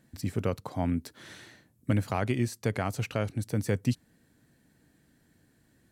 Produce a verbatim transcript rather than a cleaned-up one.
sie von dort kommt. Meine Frage ist, der Gazastreifen ist ein sehr dicht